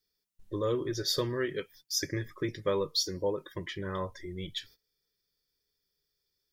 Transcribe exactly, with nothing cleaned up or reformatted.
Below is a summary of significantly developed symbolic functionality in each of them.